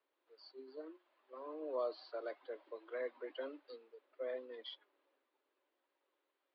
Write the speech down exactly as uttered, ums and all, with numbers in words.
This season, Long was selected for Great Britain in the Tri Nations.